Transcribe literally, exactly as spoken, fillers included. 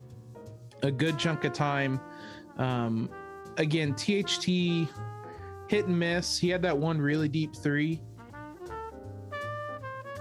a good chunk of time. Um, again, T H T hit and miss. He had that one really deep three